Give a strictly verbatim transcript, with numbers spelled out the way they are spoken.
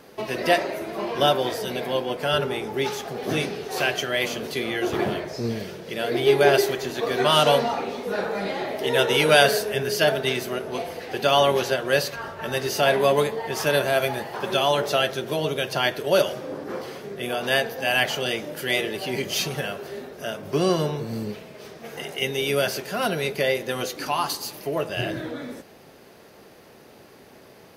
The debt levels in the global economy reached complete saturation two years ago. Mm. You know, in the U S, which is a good model, you know, the U S in the seventies, the dollar was at risk, and they decided, well, we're, instead of having the, the dollar tied to gold, we're going to tie it to oil. You know, and that, that actually created a huge, you know, uh, boom mm. in the U S economy. Okay, there was costs for that.